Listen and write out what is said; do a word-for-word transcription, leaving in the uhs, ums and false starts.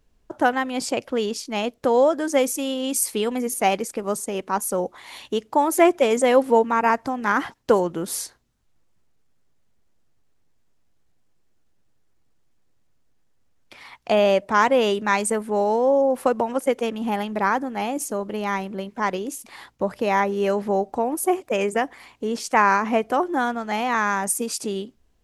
Botando na minha checklist, né? Todos esses filmes e séries que você passou. E com certeza eu vou maratonar todos. É, parei, mas eu vou. Foi bom você ter me relembrado, né, sobre a Emily em Paris, porque aí eu vou com certeza estar retornando, né, a assistir.